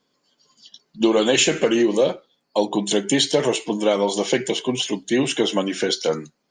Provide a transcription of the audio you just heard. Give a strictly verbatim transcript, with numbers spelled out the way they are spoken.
Durant eixe període, el contractista respondrà dels defectes constructius que es manifesten.